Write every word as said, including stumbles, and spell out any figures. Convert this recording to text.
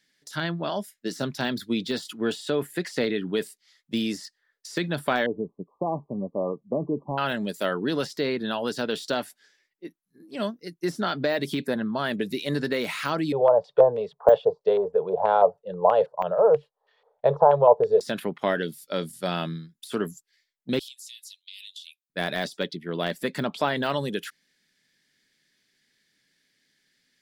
time wealth, that sometimes we just, we're so fixated with these signifiers of success and with our bank account and with our real estate and all this other stuff. It, you know, it, it's not bad to keep that in mind, but at the end of the day, how do you want to spend these precious days that we have in life on earth? And time wealth is a central part of, of um, sort of making sense and managing that aspect of your life that can apply not only to